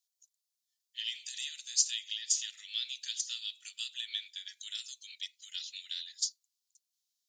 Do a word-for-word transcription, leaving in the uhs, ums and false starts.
El interior de esta iglesia románica estaba probablemente decorado con pinturas murales.